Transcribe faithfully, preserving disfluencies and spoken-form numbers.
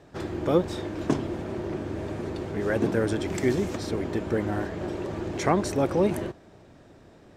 boat. We read that there was a jacuzzi, so we did bring our trunks, luckily.